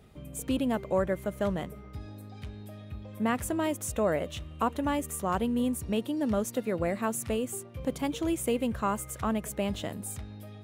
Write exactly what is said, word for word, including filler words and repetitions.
Speeding up order fulfillment. Maximized storage. Optimized slotting means making the most of your warehouse space, potentially saving costs on expansions.